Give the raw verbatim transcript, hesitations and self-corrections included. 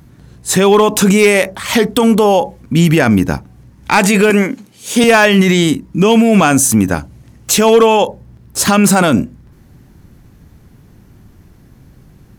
세월호 특위의 활동도 미비합니다. 아직은 해야 할 일이 너무 많습니다. 세월호 참사는